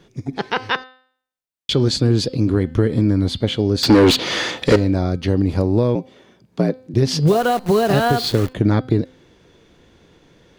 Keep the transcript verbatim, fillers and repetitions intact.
Special listeners in Great Britain and the special listeners in uh, Germany, hello. But this what up, what episode up? could not be an